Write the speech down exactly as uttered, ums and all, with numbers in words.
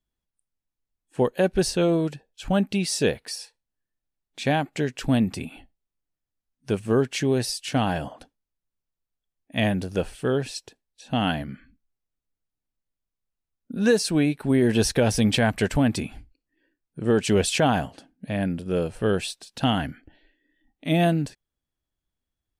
For episode twenty-six, chapter twenty, The Virtuous Child, and the First Time. This week we are discussing chapter twenty, The Virtuous Child, and the First Time. And